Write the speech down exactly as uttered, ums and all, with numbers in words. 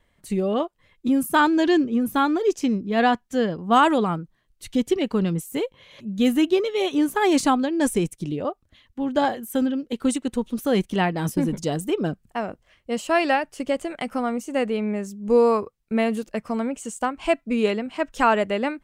diyor. İnsanların, insanlar için yarattığı, var olan tüketim ekonomisi gezegeni ve insan yaşamlarını nasıl etkiliyor? Burada sanırım ekolojik ve toplumsal etkilerden söz edeceğiz, değil mi? Evet. Ya şöyle, tüketim ekonomisi dediğimiz bu mevcut ekonomik sistem hep büyüyelim, hep kar edelim,